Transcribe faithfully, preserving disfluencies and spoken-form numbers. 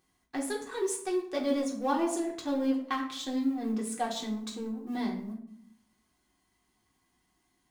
I sometimes think that it is wiser to leave action and discussion to men.